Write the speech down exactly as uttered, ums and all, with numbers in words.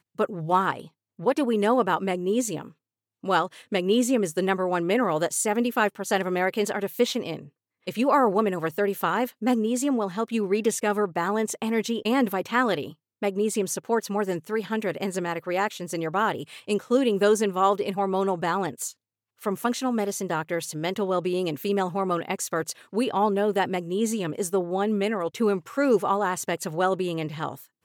But why? What do we know about magnesium? Well, magnesium is the number one mineral that seventy-five percent of Americans are deficient in. If you are a woman over thirty-five, magnesium will help you rediscover balance, energy, and vitality. Magnesium supports more than three hundred enzymatic reactions in your body, including those involved in hormonal balance. From functional medicine doctors to mental well-being and female hormone experts, we all know that magnesium is the one mineral to improve all aspects of well-being and health.